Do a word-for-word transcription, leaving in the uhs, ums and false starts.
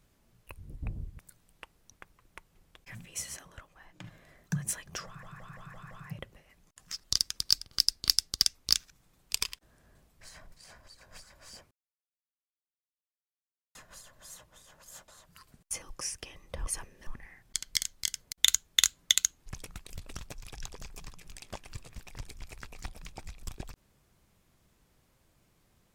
Your face is a little wet. Let's like dry, dry, dry, dry it a bit. Silk Skin Toner Toner.